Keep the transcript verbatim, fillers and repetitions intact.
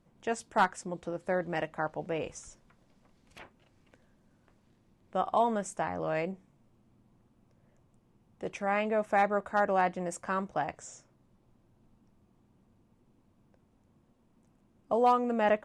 just proximal to the third metacarpal base. The ulna styloid, the triangulofibrocartilaginous complex, along the metacarpal